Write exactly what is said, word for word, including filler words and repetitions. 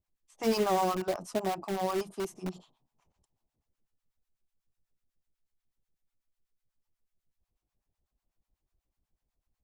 Sí, no, no, suena como difícil.